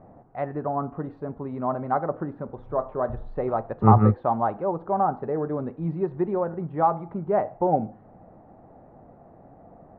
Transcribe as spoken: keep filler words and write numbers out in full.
edited on pretty simply, you know what I mean? I got a pretty simple structure. I just say, like, the topic. Mm-hmm. So I'm like, yo, what's going on? Today we're doing the easiest video editing job you can get. Boom.